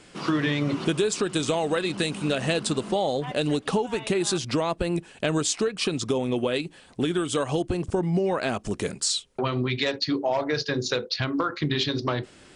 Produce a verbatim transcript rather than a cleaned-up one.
Recruiting. The district is already thinking ahead to the fall, and with COVID cases dropping and restrictions going away, leaders are hoping for more applicants. When we get to August and September, conditions might